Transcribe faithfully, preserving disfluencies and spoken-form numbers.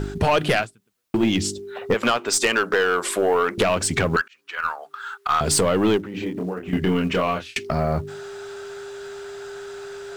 podcast at the least, if not the standard bearer for Galaxy coverage in general. Uh, so I really appreciate the work you're doing, Josh. Uh,